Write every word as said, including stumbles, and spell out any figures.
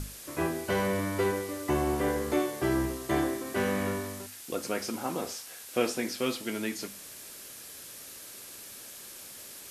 Let's make some hummus. First things first, we're going to need some